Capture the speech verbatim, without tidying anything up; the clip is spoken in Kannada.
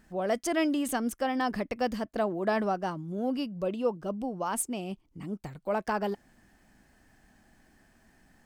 ಒಳಚರಂಡಿ ಸಂಸ್ಕರಣಾ ಘಟಕದ್ ಹತ್ರ ಓಡಾಡ್ವಾಗ ಮೂಗಿಗ್ ಬಡ್ಯೋ ಗಬ್ಬು ವಾಸ್ನೆ ನಂಗ್ ತಡ್ಕೊಳಕ್ಕಾಗಲ್ಲ.